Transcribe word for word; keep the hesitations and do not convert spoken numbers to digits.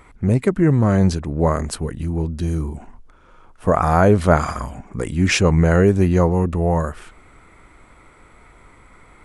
Make up your minds at once what you will do, for I vow that you shall marry the Yellow Dwarf."